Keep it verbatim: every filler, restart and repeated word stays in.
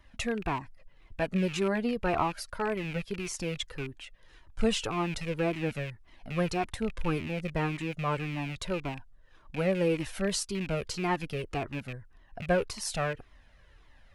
turned back, but the majority by ox cart and rickety stagecoach pushed on to the Red River and went up to a point near the boundary of modern Manitoba, where lay the first steamboat to navigate that river, about to start